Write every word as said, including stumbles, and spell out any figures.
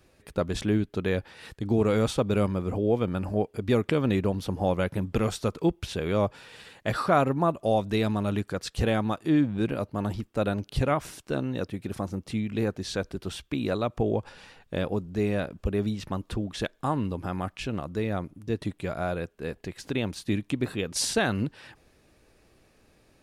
beslut och det, det går att ösa beröm över H V, men H- Björklöven är ju de som har verkligen bröstat upp sig. Jag är skärmad av det man har lyckats kräma ur, att man har hittat den kraften. Jag tycker det fanns en tydlighet i sättet att spela på eh, och det, på det vis man tog sig an de här matcherna. Det, det tycker jag är ett, ett extremt styrkebesked. Sen